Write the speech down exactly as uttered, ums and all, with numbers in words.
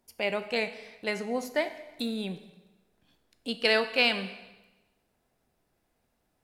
Espero que les guste y, y creo que